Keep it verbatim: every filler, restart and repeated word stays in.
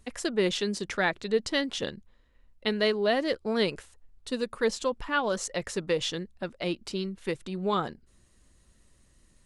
exhibitions attracted attention, and they led at length to the Crystal Palace exhibition of eighteen fifty-one.